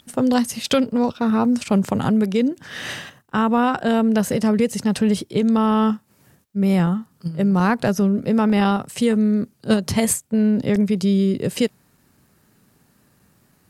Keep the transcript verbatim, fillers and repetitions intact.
fünfunddreißig-Stunden-Woche haben, schon von Anbeginn. Aber ähm, das etabliert sich natürlich immer mehr mhm. im Markt. Also immer mehr Firmen äh, testen irgendwie die vier